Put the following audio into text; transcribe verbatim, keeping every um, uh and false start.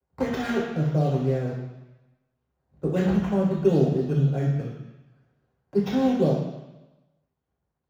Get out, her father yelled. But when he tried the door, it wouldn't open. The child locked.